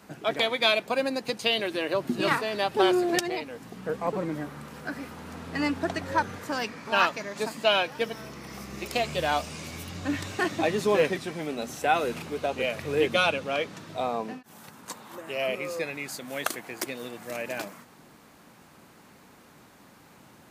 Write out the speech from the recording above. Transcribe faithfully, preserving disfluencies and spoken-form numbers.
Okay, we got it. Put him in the container there. He'll, he'll yeah. stay in that plastic put container. Here, I'll put him in here. Okay. And then put the cup to like block no, it or just, something. just uh, give it. He can't get out. I just want a picture of him in the salad without the yeah, lid. You got it, right? Um, yeah, he's going to need some moisture because he's getting a little dried out.